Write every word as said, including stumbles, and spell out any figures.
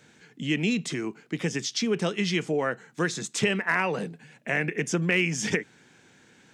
You need to, because it's Chiwetel Ejiofor versus Tim Allen, and it's amazing.